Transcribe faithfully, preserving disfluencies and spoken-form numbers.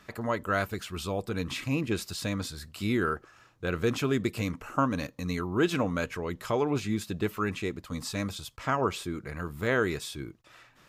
Black and white graphics resulted in changes to Samus's gear that eventually became permanent. In the original Metroid, color was used to differentiate between Samus's power suit and her Varia suit.